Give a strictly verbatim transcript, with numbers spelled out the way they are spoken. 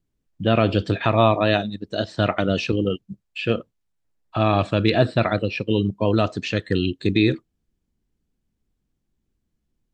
درجة الحرارة يعني بتأثر على شغل ال- ش... آه فبيأثر على شغل المقاولات بشكل كبير.